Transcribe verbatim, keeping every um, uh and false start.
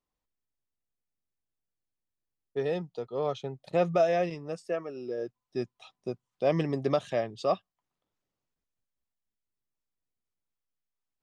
فهمتك، اه، عشان تخاف بقى يعني الناس تعمل تت- تت- تعمل من دماغها يعني، صح؟